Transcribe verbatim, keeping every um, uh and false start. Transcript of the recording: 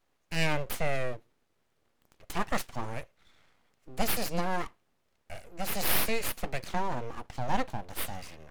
And to Tucker's point, this is not, this has ceased to become a political decision.